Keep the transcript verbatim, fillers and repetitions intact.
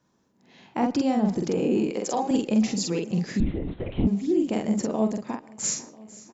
At the end of the day, it's only interest rate increases that can really get into all the cracks.